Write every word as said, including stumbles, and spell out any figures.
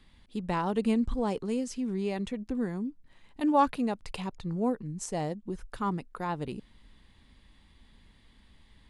He bowed again politely as he re-entered the room, and walking up to Captain Wharton, said with comic gravity,